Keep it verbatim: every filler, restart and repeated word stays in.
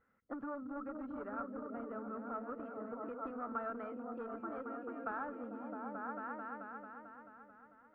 O hambúrguer do Girafas, mas é o meu favorito, porque tem uma maionese que eles mesmos fazem.